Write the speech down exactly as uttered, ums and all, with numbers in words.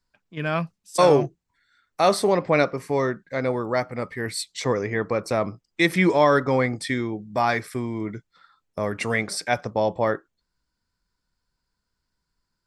you know? So. Oh, I also want to point out before, I know we're wrapping up here shortly here, but um, if you are going to buy food or drinks at the ballpark,